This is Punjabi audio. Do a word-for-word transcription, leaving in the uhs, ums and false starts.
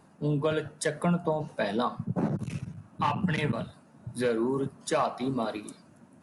ਉਂਗਲ ਚੱਕਣ ਤੋਂ ਪਹਿਲਾਂ ਆਪਣੇ ਵੱਲ ਜ਼ਰੂਰ ਝਾਤੀ ਮਾਰੀਏ